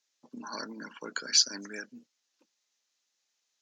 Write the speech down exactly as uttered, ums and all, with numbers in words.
Kopenhagen erfolgreich sein werden.